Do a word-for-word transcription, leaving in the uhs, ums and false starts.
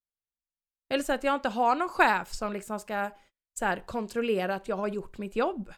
Eller så att jag inte har någon chef som liksom ska så här, kontrollera att jag har gjort mitt jobb.